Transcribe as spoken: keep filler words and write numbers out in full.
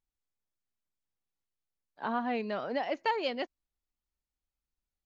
Ay, no, no, está bien.